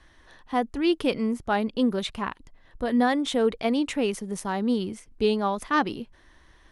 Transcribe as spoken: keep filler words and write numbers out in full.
had three kittens by an English cat, but none showed any trace of the Siamese, being all tabby.